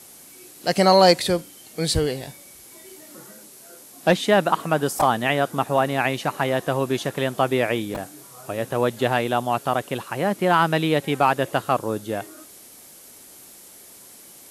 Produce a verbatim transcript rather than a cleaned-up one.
لكن الله يكتب ونسويها. الشاب أحمد الصانع يطمح أن يعيش حياته بشكل طبيعي ويتوجه إلى معترك الحياة العملية بعد التخرج.